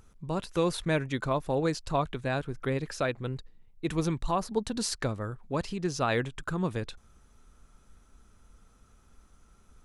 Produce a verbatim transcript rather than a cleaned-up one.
But though Smerdjikov always talked of that with great excitement, it was impossible to discover what he desired to come of it.